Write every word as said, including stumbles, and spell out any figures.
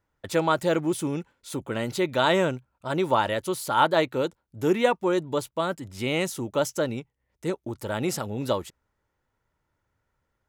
दोंगराच्या माथ्यार बसून सुकण्यांचें गायन आनी वाऱ्याचो साद आयकत दर्या पळयत बसपांत जें सूख आसता न्ही, तें उतरांनी सांगूंक जावचें ना.